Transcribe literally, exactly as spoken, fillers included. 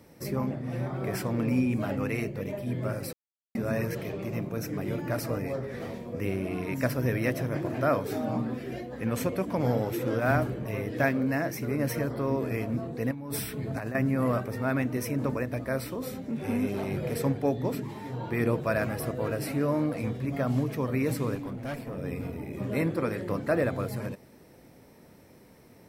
que son Lima, Loreto, Arequipa, son ciudades que tienen pues mayor caso de, de casos de V I H reportados, ¿no? Nosotros como ciudad de Tacna, si bien es cierto, eh, tenemos al año aproximadamente ciento cuarenta casos, eh, que son pocos, pero para nuestra población implica mucho riesgo de contagio de, dentro del total de la población.